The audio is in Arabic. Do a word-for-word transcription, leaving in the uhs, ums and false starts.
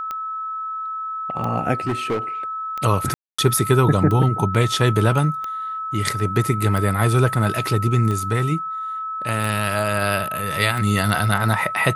اه، اكل الشغل. اه، فطير شيبسي كده وجنبهم كوبايه شاي بلبن. يخرب بيت الجمدان، عايز اقول لك انا الاكله دي بالنسبه لي، آه يعني انا انا انا حته